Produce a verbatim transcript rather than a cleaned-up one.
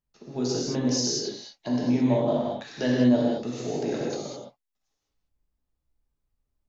was administered, and the new monarch then knelt before the altar.